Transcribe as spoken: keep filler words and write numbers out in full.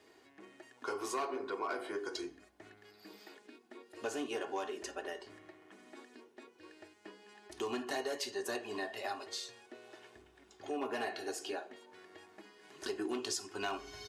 ka bi zaɓin da ma'aifiyarka ta yi. Ba zan iya rabuwa da ita ba dadi, domin ta dace da zaɓina ta ya mace, kuma magana ta gaskiya ɗabi'unta sun fi namu.